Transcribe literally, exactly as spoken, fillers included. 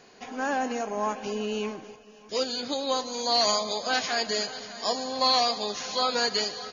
الرحمن الرحيم قل هو الله أحد الله الصمد